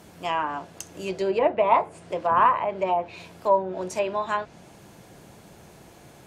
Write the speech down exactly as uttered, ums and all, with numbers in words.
nga you do your best, diba? And then kung unsay mo hang